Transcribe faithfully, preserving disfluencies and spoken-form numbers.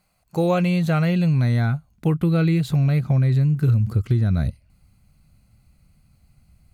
ग'वानि जानाय-लोंनाया पुर्तगाली संनाय-खावनायजों गोहोम खोख्लैजानाय।